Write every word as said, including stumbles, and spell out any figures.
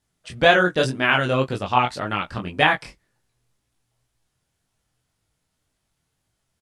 better. Doesn't matter, though, because the Hawks are not coming back.